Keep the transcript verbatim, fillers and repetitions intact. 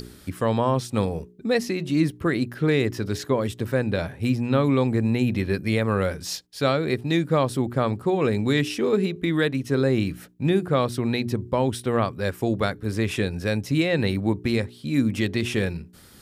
from Arsenal. The message is pretty clear to the Scottish defender. He's no longer needed at the Emirates. So if Newcastle come calling, we're sure he'd be ready to leave. Newcastle need to bolster up their fullback positions, and Tierney would be a huge addition.